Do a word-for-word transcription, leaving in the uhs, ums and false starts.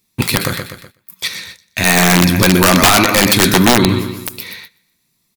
Kippur. And when the Ramban entered the room,